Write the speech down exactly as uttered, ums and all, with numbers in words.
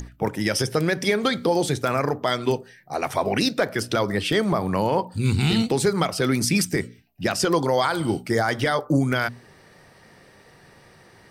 porque ya se están metiendo y todos están arropando a la favorita, que es Claudia Sheinbaum, ¿no? Uh-huh. Entonces Marcelo insiste, ya se logró algo, que haya una